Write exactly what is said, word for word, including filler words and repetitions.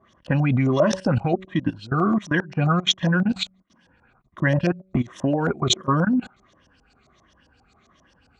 Can we do less than hope to deserve their generous tenderness, granted before it was earned?